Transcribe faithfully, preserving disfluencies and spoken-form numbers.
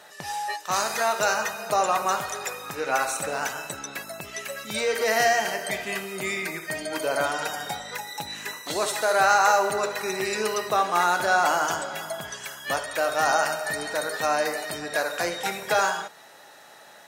Qarag'am balama grasta Yede bütünlü pudara Ostara otkıl pamada Battaga kıtar kay kıtar kay kimka